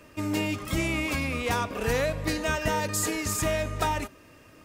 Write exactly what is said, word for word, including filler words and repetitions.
Η νοικία πρέπει να αλλάξει σε